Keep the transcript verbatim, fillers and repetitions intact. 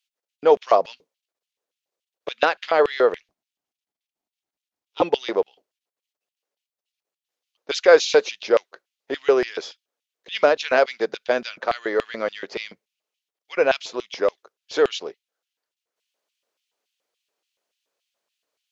no problem. But not Kyrie Irving. Unbelievable. This guy's such a joke. He really is. Can you imagine having to depend on Kyrie Irving on your team? What an absolute joke. Seriously.